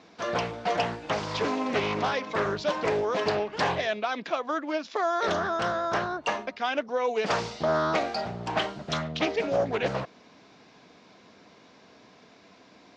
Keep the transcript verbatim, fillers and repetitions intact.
To me, my fur's adorable, and I'm covered with fur. I kind of grow it, keeps him warm with it.